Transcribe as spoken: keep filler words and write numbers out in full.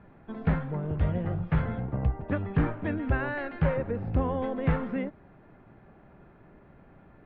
Just keep in mind, every storm ends in